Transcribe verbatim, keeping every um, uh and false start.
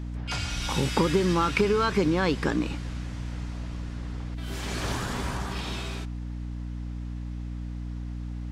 ここで負けるわけにはいかねえ。